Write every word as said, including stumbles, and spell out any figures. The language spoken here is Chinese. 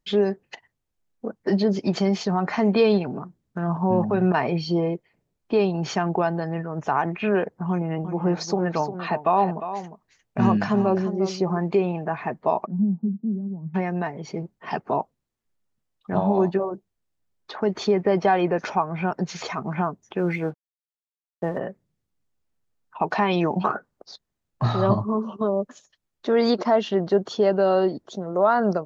是我就是以前喜欢看电影嘛，然后会嗯，买一些电影相关的那种杂志，然后里面不会送那种海报嘛，然后看到自己喜欢电影的海报，然后我会自己在网上也买一些海报，然后我哦，就会贴在家里的床上、呃墙上，就是呃好看用。然后就是一开始就贴的挺乱的，